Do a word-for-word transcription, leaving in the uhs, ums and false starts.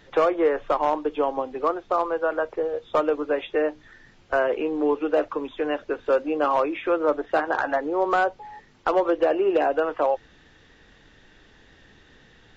اعطای سهام به جاماندگان سهام عدالت سال گذشته این موضوع در کمیسیون اقتصادی نهایی شد و به صحن علنی اومد، اما به دلیل عدم توافق